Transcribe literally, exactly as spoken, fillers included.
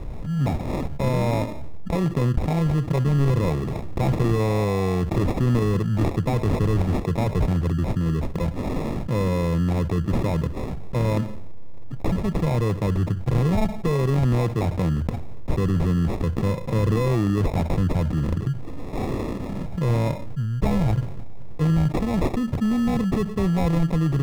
Da. Uite, în cazul problemelor răului. Asta e o chestiune discutată și rediscutată, cum vorbim și noi despre în alte episoade. Cum să ți arăt, adică, relația rău neoplatonică, originistă, că răul este absența binelui. Dar, în același timp, nu merge pe varianta lui